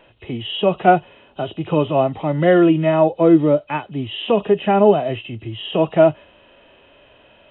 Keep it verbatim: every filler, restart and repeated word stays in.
P Soccer. That's because I'm primarily now over at the soccer channel at S G P Soccer.